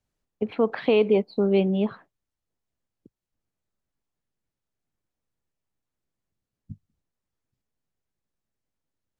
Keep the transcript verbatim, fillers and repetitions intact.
Il faut créer des souvenirs.